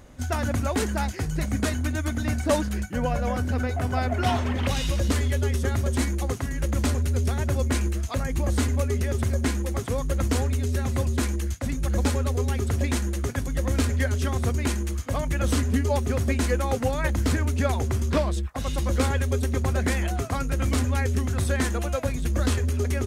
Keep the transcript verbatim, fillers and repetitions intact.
Starting to blow inside, sexy bed with the wiggling toes. You are the one to make my mind blow. Five foot three and I share my cheek. I was reading the book at the time of me. I like what she fully here to get deep. When I talk on the phone, you sound so sweet. Seems like a woman I would like to be. But if we ever really get a chance to meet, I'm gonna sweep you off your feet. You know why? Here we go. Cause I'm a tougher guy that will take you by the hand. Under the moonlight through the sand. I'm with the waves of crashing against